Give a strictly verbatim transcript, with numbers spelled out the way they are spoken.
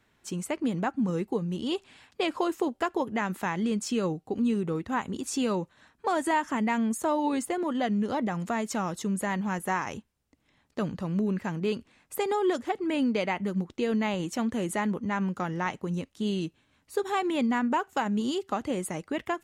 chính sách miền Bắc mới của Mỹ để khôi phục các cuộc đàm phán liên triều cũng như đối thoại Mỹ-Triều, mở ra khả năng Seoul sẽ một lần nữa đóng vai trò trung gian hòa giải. Tổng thống Moon khẳng định sẽ nỗ lực hết mình để đạt được mục tiêu này trong thời gian một năm còn lại của nhiệm kỳ, giúp hai miền Nam Bắc và Mỹ có thể giải quyết các